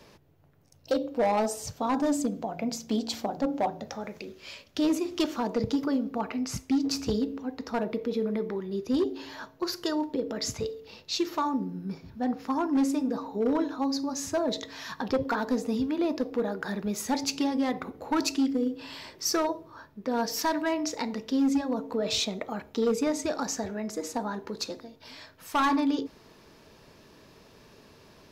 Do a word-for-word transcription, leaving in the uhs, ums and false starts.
It was father's important speech for the Port Authority. केजियर के father की कोई important speech थी Port Authority पे जो उन्होंने बोलनी थी, उसके वो papers थे. She found when found missing the whole house was searched. अब जब कागज़ नहीं मिले तो पूरा घर में सर्च किया गया, खोज की गई. So the servants and the केजियर were questioned और केजियर से और servant से सवाल पूछे गए. Finally